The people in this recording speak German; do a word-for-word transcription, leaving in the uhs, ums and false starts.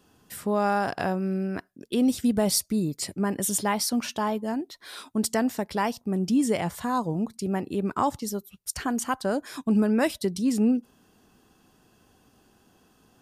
vor, ähm, ähnlich wie bei Speed. Man, es ist leistungssteigernd und dann vergleicht man diese Erfahrung, die man eben auf dieser Substanz hatte und man möchte diesen